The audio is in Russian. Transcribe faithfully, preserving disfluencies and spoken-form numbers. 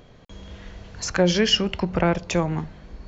скажи шутку про артема